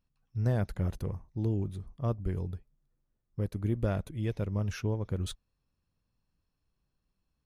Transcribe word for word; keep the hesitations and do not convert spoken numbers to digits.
Neatkārto, lūdzu, atbildi. Vai tu gribētu iet ar mani šovakar uz